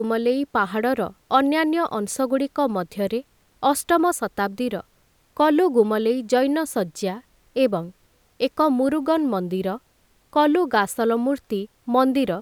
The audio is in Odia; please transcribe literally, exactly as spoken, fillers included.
ସୁମଲେଇ ପାହାଡ଼ର ଅନ୍ୟାନ୍ୟ ଅଂଶଗୁଡ଼ିକ ମଧ୍ୟରେ ଅଷ୍ଟମ ଶତାବ୍ଦୀର କଲୁଗୁମଲୈ ଜୈନ ଶଯ୍ୟା ଏବଂ ଏକ ମୁରୁଗନ୍ ମନ୍ଦିର, କଲୁଗାସଲମୂର୍ତ୍ତି ମନ୍ଦିର